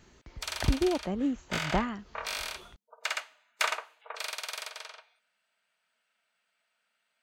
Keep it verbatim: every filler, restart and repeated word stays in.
Привет, Алиса, да.